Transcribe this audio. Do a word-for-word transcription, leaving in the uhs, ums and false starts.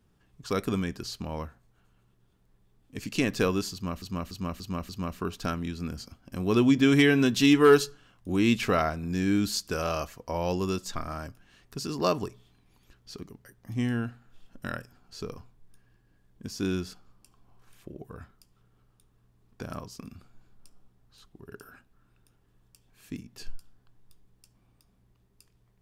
Because I could have made this smaller. If you can't tell, this is my, my, my, my, my first time using this. And what do we do here in the G-verse? We try new stuff all of the time because it's lovely. So go back here. All right. So this is four thousand square feet.